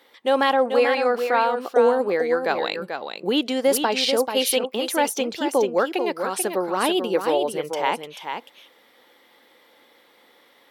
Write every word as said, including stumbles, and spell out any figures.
No matter no where, matter you're, where from you're from or where, or you're, going. where you're going. We do this, we by, do this showcasing by showcasing interesting, interesting people working, people across, working a across a variety of roles in tech, in tech